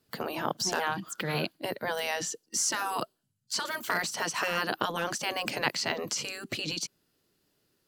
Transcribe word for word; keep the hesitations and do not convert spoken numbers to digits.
can we help? So yeah, it's great. It really is. So Children First has had a longstanding connection to P G T